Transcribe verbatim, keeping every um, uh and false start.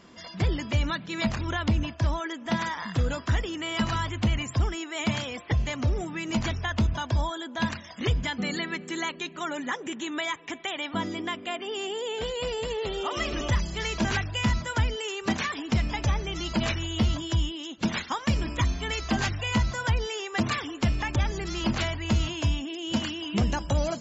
दिल देवा किवें पूरा भी नहीं तोड़दा दूरों खड़ी ने आवाज तेरी सुनी वे सत्ते मुंह भी नहीं जट्टा तू तां बोलदा रिजा दिल विच लैके कोलों लंघ गई मैं अख तेरे वल ना करी ओ मैनू चकड़ी तो लगे तू वैली मैं ताही जट्टा गल नहीं करी ओ मैनू चकड़ी तो लगे तू वैली मैं ताही जट्टा गल नहीं करी मुंडा